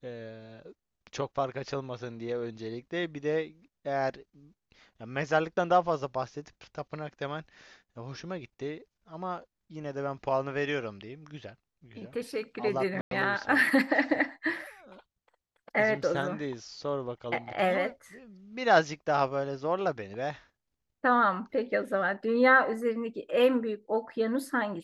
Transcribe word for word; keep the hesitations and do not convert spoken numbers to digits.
Ee, Çok fark açılmasın diye öncelikle. Bir de eğer ya mezarlıktan daha fazla bahsedip tapınak demen e, hoşuma gitti. Ama yine de ben puanı veriyorum diyeyim. Güzel. İyi, Güzel. teşekkür ederim Anlatmayalı bir ya. soru. Kızım Evet Ozu. sendeyiz. Sor bakalım bir tane ama Evet. birazcık daha böyle zorla beni be. Tamam, peki o zaman. Dünya üzerindeki en büyük okyanus hangisi?